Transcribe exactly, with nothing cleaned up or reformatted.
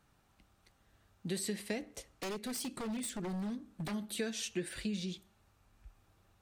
De ce fait, elle est aussi connue sous le nom d'Antioche de Phrygie.